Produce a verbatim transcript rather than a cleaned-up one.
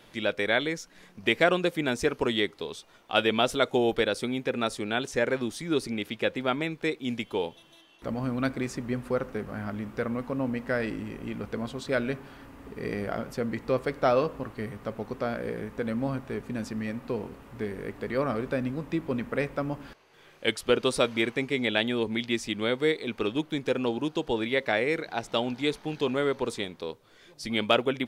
multilaterales dejaron de financiar proyectos. Además, la cooperación internacional se ha reducido significativamente, indicó. Estamos en una crisis bien fuerte al interno económica y, y los temas sociales eh, se han visto afectados porque tampoco ta, eh, tenemos este financiamiento de exterior ahorita de ningún tipo, ni préstamos. Expertos advierten que en el año dos mil diecinueve el Producto Interno Bruto podría caer hasta un diez punto nueve por ciento. Sin embargo, el